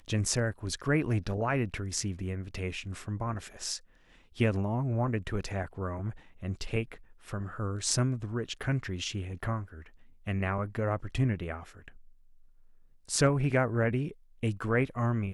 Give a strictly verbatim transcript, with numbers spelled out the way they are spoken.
Genseric was greatly delighted to receive the invitation from Boniface. He had long wanted to attack Rome and take from her some of the rich countries she had conquered, and now a good opportunity offered. So he got ready a great army